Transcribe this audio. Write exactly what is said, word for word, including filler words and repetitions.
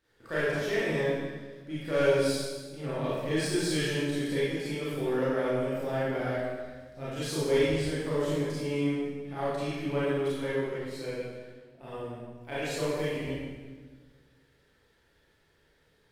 Credit to Shanahan because, you know, of his decision to take the team to Florida rather than flying back, uh, just the way he's been coaching the team, how deep he went into his playbook, like you said. Um, I just don't think you can